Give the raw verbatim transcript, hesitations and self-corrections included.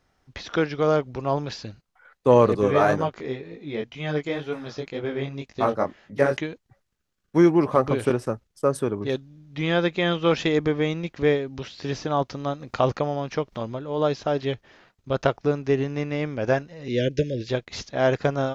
Psikolojik olarak bunalmışsın. E, Doğru doğru Ebeveyn aynen. olmak, e, ya dünyadaki en zor meslek ebeveynliktir. Kankam gel. Çünkü Buyur buyur kankam buyur. söylesen. Sen söyle buyur. Ya dünyadaki en zor şey ebeveynlik ve bu stresin altından kalkamaman çok normal. Olay sadece bataklığın derinliğine inmeden e, yardım alacak. İşte Erkan'a